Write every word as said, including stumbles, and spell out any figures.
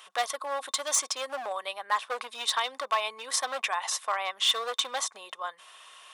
Better go over to the city in the morning, and that will give you time to buy a new summer dress, for I am sure that you must need one.